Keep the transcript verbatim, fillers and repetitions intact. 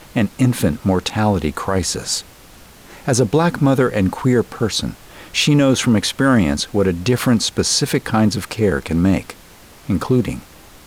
and infant mortality crisis. As a Black mother and queer person, she knows from experience what a difference specific kinds of care can make, including